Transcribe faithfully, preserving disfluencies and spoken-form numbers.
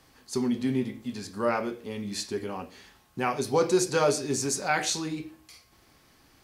So when you do need it, you just grab it and you stick it on. Now, is what this does is this actually